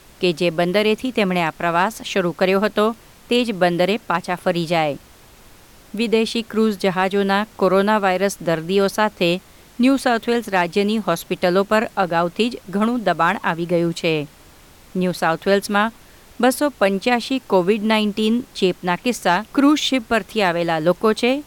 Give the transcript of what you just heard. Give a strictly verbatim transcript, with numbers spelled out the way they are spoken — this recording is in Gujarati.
કે જે બંદરેથી તેમણે આ પ્રવાસ શરૂ કર્યો હતો તે જ બંદરે પાછા ફરી જાય. વિદેશી ક્રૂઝ જહાજોના કોરોના વાયરસ દર્દીઓ સાથે ન્યૂ સાઉથ વેલ્સ રાજ્યની હોસ્પિટલો પર અગાઉથી જ ઘણું દબાણ આવી ગયું છે. ન્યૂ સાઉથ વેલ્સમાં બસો પંચ્યાસી કોવિડ નાઇન્ટીન ચેપના કિસ્સા ક્રૂઝ શિપ પરથી આવેલા લોકો છે